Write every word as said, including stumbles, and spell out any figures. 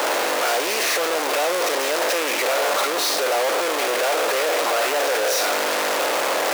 Ahí fue nombrado teniente y gran cruz de la Orden Militar de María Teresa.